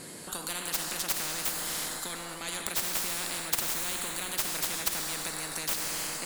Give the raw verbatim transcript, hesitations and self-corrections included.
con grandes empresas cada vez con mayor presencia en nuestra ciudad y con grandes inversiones también pendientes